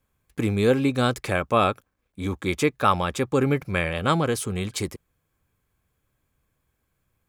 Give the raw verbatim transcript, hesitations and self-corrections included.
Premier लिगांत खेळपाक you. K. चें कामाचें permit मेळ्ळें ना मरे सुनील छेत्रीक.